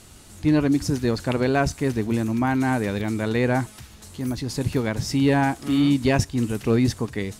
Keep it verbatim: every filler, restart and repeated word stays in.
Tiene remixes de Oscar Velázquez, de William Omana, de Adrián Dalera. ¿Quién más? Sergio García uh-huh. y Jaskin Retrodisco, que